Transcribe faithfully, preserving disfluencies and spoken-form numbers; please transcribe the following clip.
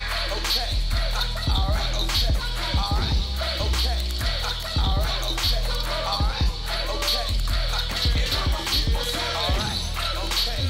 Okay. All right. Okay. All right. Okay. All right. Okay. All right. Okay. And all my people say, all right. Okay.